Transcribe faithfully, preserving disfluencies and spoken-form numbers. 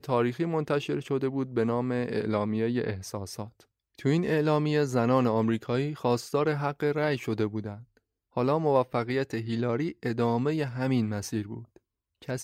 تاریخی منتشر شده بود به نام اعلامیه احساسات. تو این اعلامیه زنان آمریکایی خواستار حق رأی شده بودند. حالا موفقیت هیلاری ادامه همین مسیر بود. کسی